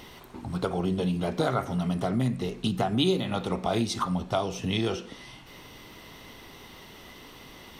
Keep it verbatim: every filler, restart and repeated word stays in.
como está ocurriendo en Inglaterra fundamentalmente, y también en otros países como Estados Unidos